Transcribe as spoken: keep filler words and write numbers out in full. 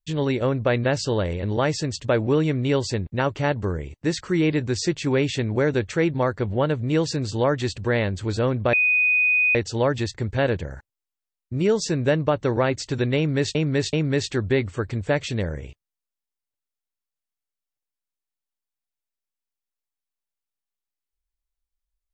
originally owned by Nestlé and licensed by William Nielsen, now Cadbury. This created the situation where the trademark of one of Nielsen's largest brands was owned by its largest competitor. Nielsen then bought the rights to the name Mister Big for confectionery.